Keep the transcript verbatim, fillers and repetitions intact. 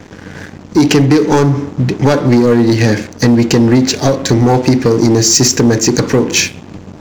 it can build on what we already have, and we can reach out to more people in a systematic approach.